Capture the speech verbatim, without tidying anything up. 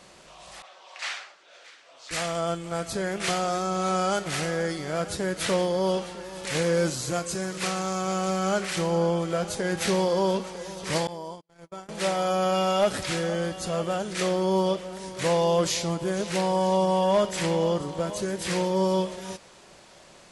جنت من هیئت تو، عزت من دولت تو، کام من وقت تولد وا شده با تربت تو.